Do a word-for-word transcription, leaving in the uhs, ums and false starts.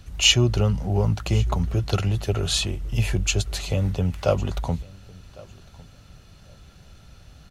Children won't gain computer literacy if you just hand them tablet computers.